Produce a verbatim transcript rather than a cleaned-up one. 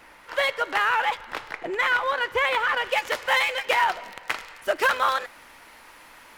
Think about it. And now I want to tell you how to get your thing together. So come on.